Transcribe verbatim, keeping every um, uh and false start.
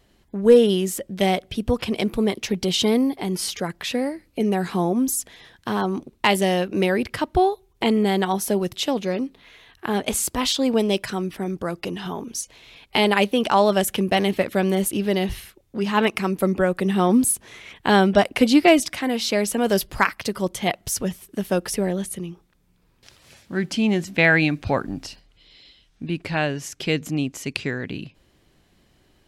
ways that people can implement tradition and structure in their homes um, as a married couple and then also with children, uh, especially when they come from broken homes. And I think all of us can benefit from this, even if we haven't come from broken homes. Um, but could you guys kind of share some of those practical tips with the folks who are listening? Routine is very important because kids need security.